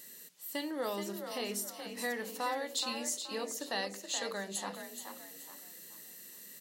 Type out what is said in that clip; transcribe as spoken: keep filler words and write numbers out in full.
Thin rolls of paste prepared of flour, cheese, yolks of egg, sugar and salt.